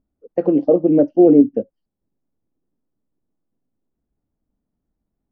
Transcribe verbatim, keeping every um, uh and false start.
تاكل الخروف المدفون انت.